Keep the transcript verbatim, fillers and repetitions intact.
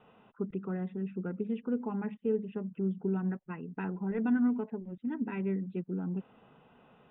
ক্ষতি করে আসলে সুগার, বিশেষ করে কমার্শিয়াল যেসব জুস গুলো আমরা পাই, বা ঘরে বানানোর কথা বলছি না, বাইরের যেগুলো আমরা